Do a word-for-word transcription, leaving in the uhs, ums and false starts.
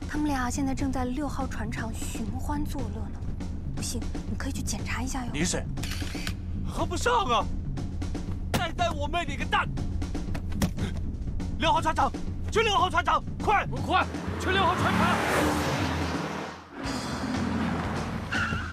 他们俩现在正在六号船厂寻欢作乐呢。不信，你可以去检查一下哟。你是？合不上啊！再带我妹你个蛋！六号船长，去六号船长，快快去六号船厂！